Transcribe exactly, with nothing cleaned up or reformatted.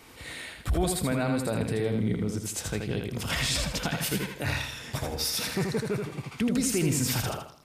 Prost, mein Name ist Daniel Täger, mir gegenüber sitzt Ricky Rick im Freistaat Eifel. Prost. Du bist wenigstens Vater.